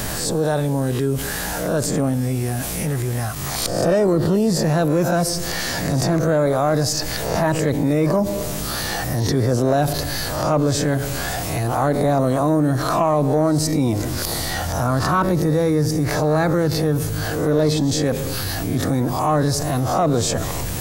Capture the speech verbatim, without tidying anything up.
So without any more ado, let's join the uh, interview now. Today we're pleased to have with us contemporary artist Patrick Nagel, and to his left, publisher and art gallery owner Carl Bornstein. Our topic today is the collaborative relationship between artist and publisher.